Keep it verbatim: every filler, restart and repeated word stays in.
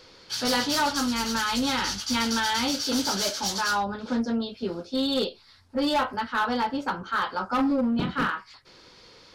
เวลาที่เราทำงานไม้เนี่ยงานไม้ชิ้นสำเร็จของเรามันควรจะมีผิวที่เรียบนะคะเวลาที่สัมผัสแล้วก็มุมเนี่ยค่ะ